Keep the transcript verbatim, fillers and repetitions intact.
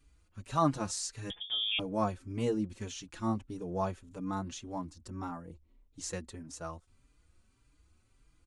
I can't ask her to be my wife merely because she can't be the wife of the man she wanted to marry, he said to himself.